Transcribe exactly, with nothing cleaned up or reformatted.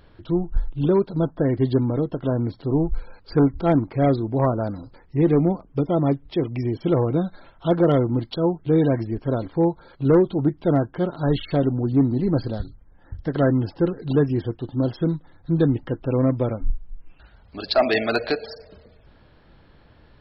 ለውጥ መታየት የጀመረው ጠቅላይ ሚኒስትሩ ስልጣን ከያዙ በኋላ ነው። ይሄ ደግሞ በጣም አጭር ጊዜ ስለሆነ ሀገራዊ ምርጫው ለሌላ ጊዜ ተላልፎ ለውጡ ቢጠናከር አይሻልም ወይ የሚል ይመስላል። ጠቅላይ ሚኒስትር ለዚህ የሰጡት መልስም እንደሚከተለው ነበር። ምርጫን በሚመለከት